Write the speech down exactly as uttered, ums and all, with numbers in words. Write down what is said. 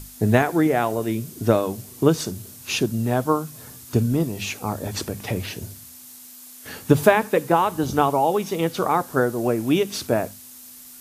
And that reality, though, listen, should never diminish our expectation. The fact that God does not always answer our prayer the way we expect